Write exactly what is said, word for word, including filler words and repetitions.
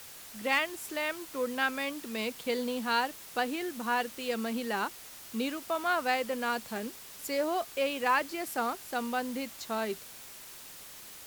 Grand slam टूर्नामेंटमे खेलनिहार पहिल भारतीय महिला निरुपमा वैद्यनाथन सेहो एहि राज्यसँ सम्बन्धित छथि।